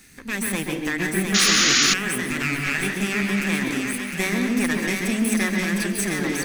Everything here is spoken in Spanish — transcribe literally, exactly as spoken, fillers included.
By saving thirty-three percent of the prices of automatic hair and candies, then get a fifteen step empty tools